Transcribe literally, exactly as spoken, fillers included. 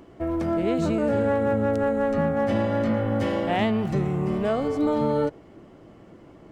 is you, and who knows more?